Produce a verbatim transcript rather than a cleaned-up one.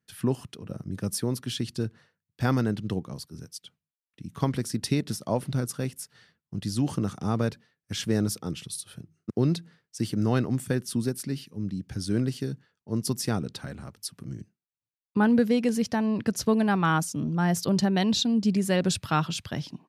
Flucht- oder Migrationsgeschichte permanentem Druck ausgesetzt. Die Komplexität des Aufenthaltsrechts und die Suche nach Arbeit erschweren es, Anschluss zu finden und sich im neuen Umfeld zusätzlich um die persönliche und soziale Teilhabe zu bemühen. Man bewege sich dann gezwungenermaßen, meist unter Menschen, die dieselbe Sprache sprechen.